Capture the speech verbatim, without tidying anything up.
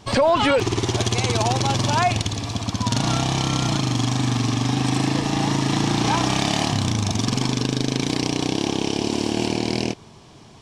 Told you it. Okay, you hold on tight.